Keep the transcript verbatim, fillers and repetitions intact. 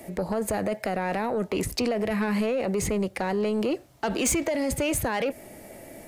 बहुत ज़्यादा करारा और टेस्टी लग रहा है। अब इसे निकाल लेंगे। अब इसी तरह से सारे